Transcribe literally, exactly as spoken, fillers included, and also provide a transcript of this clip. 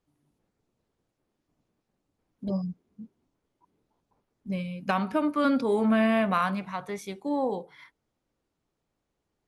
네. 네. 남편분 도움을 많이 받으시고